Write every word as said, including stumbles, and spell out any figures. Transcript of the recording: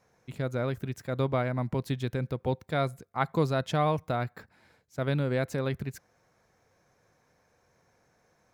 Prichádza elektrická doba a ja mám pocit, že tento podcast, ako začal, tak sa venuje viacej elektrickým